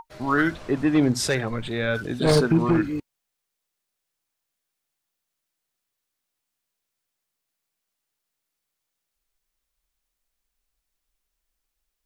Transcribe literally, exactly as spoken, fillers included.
Root? It didn't even say how much he had. It just uh, said root.